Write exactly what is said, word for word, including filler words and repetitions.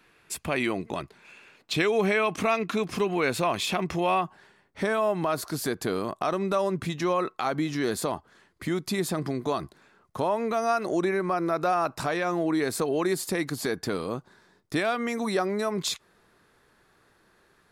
스파 이용권, 제오 헤어 프랑크 프로보에서 샴푸와 헤어 마스크 세트, 아름다운 비주얼 아비주에서 뷰티 상품권, 건강한 오리를 만나다 다양 오리에서 오리 스테이크 세트, 대한민국 양념치킨